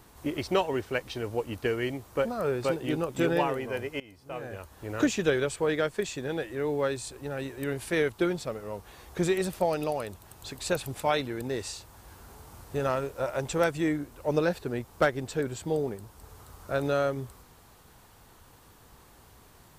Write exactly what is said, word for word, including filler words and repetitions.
it's not a reflection of what you're doing, but, no, but you, you're not doing you worry that it is, don't yeah. you? you know? Of course you do, that's why you go fishing, isn't it? You're always, you know, you're in fear of doing something wrong. Because it is a fine line, success and failure in this. You know, uh, and to have you on the left of me bagging two this morning, and um,